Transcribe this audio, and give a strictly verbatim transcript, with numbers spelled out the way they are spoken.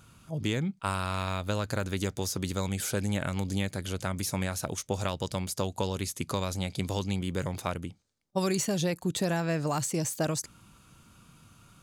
objem a veľakrát vedia pôsobiť veľmi všedne a nudne, takže tam by som ja sa už pohral potom s tou koloristikou a s nejakým vhodným výberom farby. Hovorí sa, že kučeravé vlasy a starostlivosť